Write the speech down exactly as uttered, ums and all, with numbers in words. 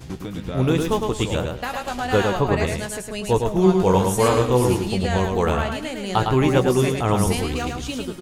ঊনৈছশ শতিকাত দক্ষগণে কঠোৰ পৰম্পৰাগত ৰূপসমূহৰ পৰা আঁতৰি যাবলৈ আৰম্ভ কৰিছিল।